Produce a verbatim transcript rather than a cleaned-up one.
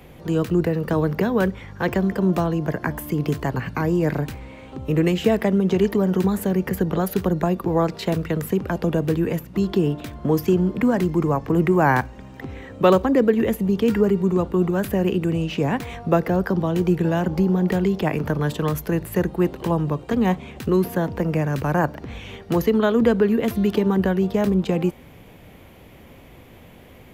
Leo Blue dan kawan-kawan akan kembali beraksi di tanah air. Indonesia akan menjadi tuan rumah seri ke sebelas Superbike World Championship atau W S B K musim dua ribu dua puluh dua. Balapan W S B K dua ribu dua puluh dua seri Indonesia bakal kembali digelar di Mandalika International Street Circuit, Lombok Tengah, Nusa Tenggara Barat. Musim lalu W S B K Mandalika menjadi